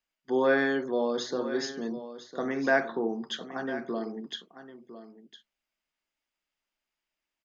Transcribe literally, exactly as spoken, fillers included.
Boer war servicemen coming back home to unemployment.